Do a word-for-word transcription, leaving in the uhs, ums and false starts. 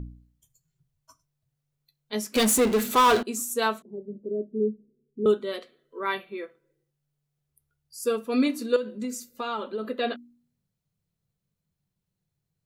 As you can see, the file itself has been correctly loaded right here. So for me to load this file located